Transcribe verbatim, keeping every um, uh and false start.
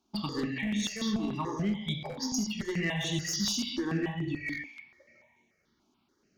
contre cette pulsion des envies qui constitue l'énergie psychique de l'individu.